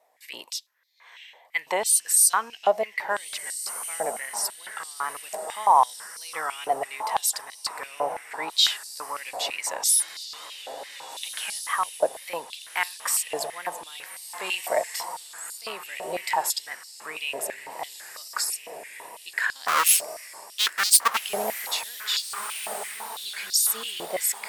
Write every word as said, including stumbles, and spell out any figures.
feet. And this son of encouragement, Barnabas, went on with Paul later on in the New Testament to go preach the word of Jesus. I can't help but think Acts is one of my favorite, favorite New Testament readings and, and books, because it was the beginning of the church. You can see this